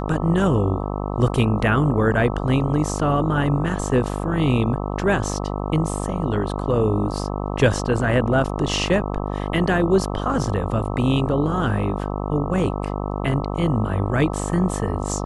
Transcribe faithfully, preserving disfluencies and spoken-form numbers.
But no, looking downward I plainly saw my massive frame dressed in sailor's clothes, just as I had left the ship, and I was positive of being alive, awake, and in my right senses.